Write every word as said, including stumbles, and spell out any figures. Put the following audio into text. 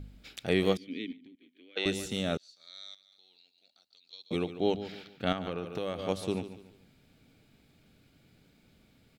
Aí você aí assim a grupo kan waroto a hosuru